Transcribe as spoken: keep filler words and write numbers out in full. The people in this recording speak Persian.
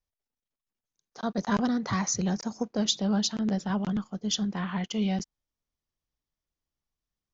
تا بتوانند تحصیلات خوب داشته باشند، به زبان خودشان در هر جایی از